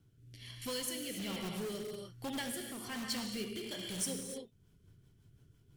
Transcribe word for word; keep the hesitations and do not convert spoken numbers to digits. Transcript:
với doanh nghiệp nhỏ và vừa cũng đang rất khó khăn trong việc tiếp cận tín dụng.